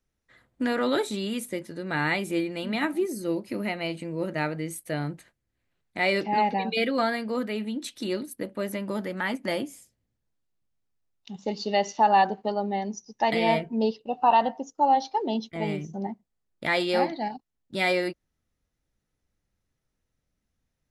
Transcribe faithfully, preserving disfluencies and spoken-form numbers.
Neurologista e tudo mais, e ele nem me Uhum. avisou que o remédio engordava desse tanto. Aí, eu- no Caraca, primeiro ano, eu engordei vinte quilos, depois eu engordei mais dez. se ele tivesse falado, pelo menos, tu estaria É, meio que preparada psicologicamente pra é. isso, né? E aí eu, Caraca. e aí eu